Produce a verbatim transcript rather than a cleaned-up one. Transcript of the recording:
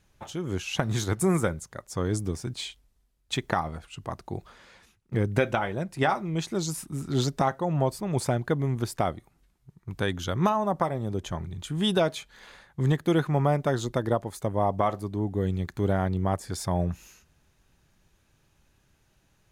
czy wyższa niż recenzencka, co jest dosyć ciekawe w przypadku Dead Island. Ja myślę, że, że taką mocną ósemkę bym wystawił tej grze. Ma ona parę niedociągnięć. Widać w niektórych momentach, że ta gra powstawała bardzo długo i niektóre animacje są